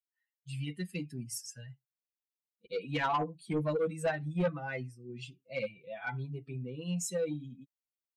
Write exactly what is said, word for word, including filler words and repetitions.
devia ter feito isso, sabe? É, e é algo que eu valorizaria mais hoje. É, é a minha independência e,